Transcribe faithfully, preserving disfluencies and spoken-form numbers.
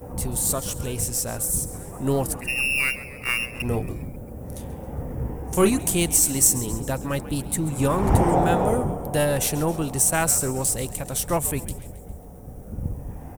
to such places as North Noble. For you kids listening that might be too young to remember, the Chernobyl disaster was a catastrophic